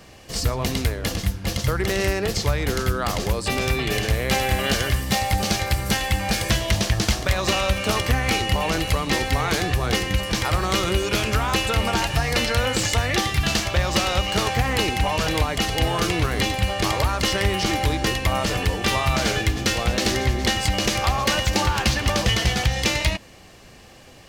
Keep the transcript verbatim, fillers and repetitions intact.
Sell them there. Thirty minutes later, I was a millionaire. Bales of cocaine falling from no flying planes. I don't know who done dropped them, but I think I'm just saying. Bales of cocaine falling like pouring rain. My life changed completely by them low flying planes. Oh, let's fly, Jimbo!